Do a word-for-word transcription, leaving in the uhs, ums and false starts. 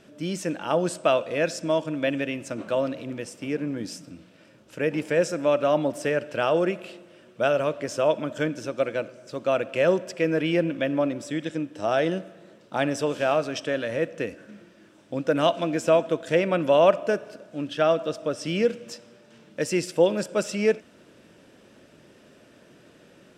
diesen Ausbau erst machen, wenn wir in Sankt Gallen investieren müssten. Freddy Faeser war damals sehr traurig, weil er hat gesagt, man könnte sogar, sogar Geld generieren, wenn man im südlichen Teil eine solche Außenstelle hätte. Und dann hat man gesagt, okay, man wartet und schaut, was passiert. Es ist Folgendes passiert.